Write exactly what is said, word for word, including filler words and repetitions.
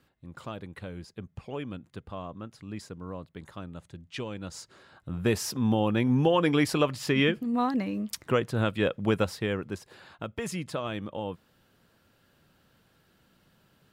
in Clyde and Co's employment department. Lisa Morad's been kind enough to join us this morning. Morning, Lisa. Lovely to see you. Morning. Great to have you with us here at this uh, busy time of